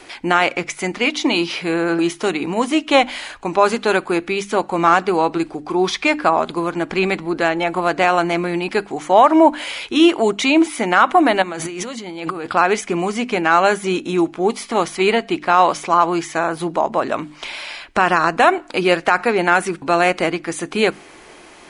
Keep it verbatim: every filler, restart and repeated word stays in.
najekscentričnijih u istoriji muzike, kompozitora koji je pisao komade u obliku kruške kao odgovor na primedbu da njegova dela nemaju nikakvu formu i u čim se napomenama za izvođenje njegove klavirske muzike nalazi i uputstvo svirati kao Slavuj sa zuboboljom. Parada, jer takav je naziv baleta Erika Satija,